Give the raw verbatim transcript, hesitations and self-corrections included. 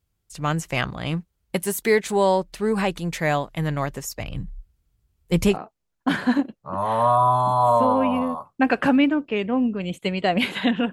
Esteban's family. It's a spiritual through hiking trail in the north of Spain. They take そういうなんか髪の毛ロングにしてみたいみたいな